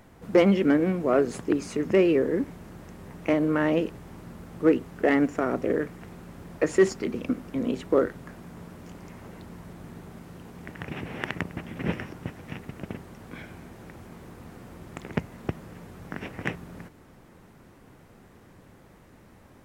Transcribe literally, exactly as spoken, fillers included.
Benjamin was the surveyor, and my great-grandfather assisted him in his work.